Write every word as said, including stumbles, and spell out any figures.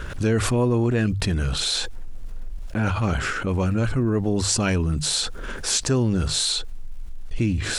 there followed emptiness, a hush of unutterable silence, stillness, peace.